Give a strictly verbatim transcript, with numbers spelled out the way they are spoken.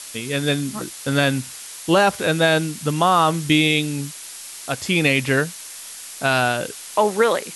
and then and then left, and then the mom, being a teenager. Uh, oh, really?